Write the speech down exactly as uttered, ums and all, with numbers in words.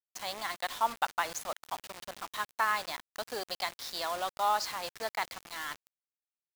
ใช้งานกระท่อมแบบใบสดของชุมชนทางภาคใต้เนี่ยก็คือเป็นการเคี้ยวแล้วก็ใช้เพื่อการทำงาน